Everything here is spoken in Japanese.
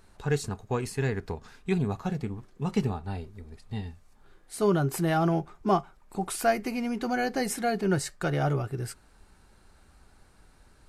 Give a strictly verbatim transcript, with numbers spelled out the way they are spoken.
パレスチナ、ここはイスラエルというふうに分かれているわけではないようですね。そうなんですね。あの、まあ、国際的に認められたイスラエルというのはしっかりあるわけです。